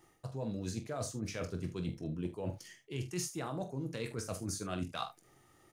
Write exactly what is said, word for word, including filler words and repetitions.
la tua musica su un certo tipo di pubblico e testiamo con te questa funzionalità.